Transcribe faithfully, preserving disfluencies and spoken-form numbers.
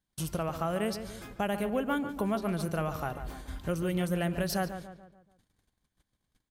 sus trabajadores para que vuelvan con más ganas de trabajar. Los dueños de la empresa